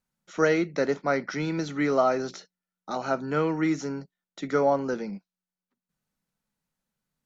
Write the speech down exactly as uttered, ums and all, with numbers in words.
afraid that if my dream is realized, I'll have no reason to go on living.